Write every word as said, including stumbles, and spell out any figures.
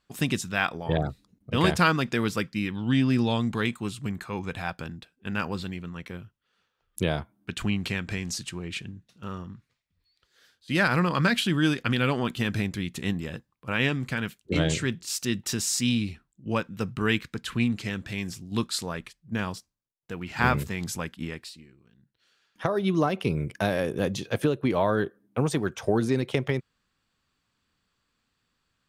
don't think it's that long. Yeah. The okay. only time like there was like the really long break was when COVID happened, and that wasn't even like a yeah between campaign situation. Um, so yeah, I don't know. I'm actually really, I mean, I don't want campaign three to end yet, but I am kind of right. interested to see what the break between campaigns looks like now that we have mm. things like E X U. And how are you liking? Uh, I, just, I feel like we are. I don't want to say we're towards the end of campaign.